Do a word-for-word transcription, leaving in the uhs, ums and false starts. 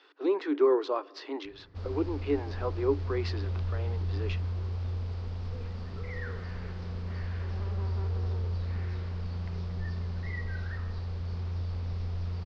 The lean-to door was off its hinges, but wooden pins held the oak braces of the frame in position.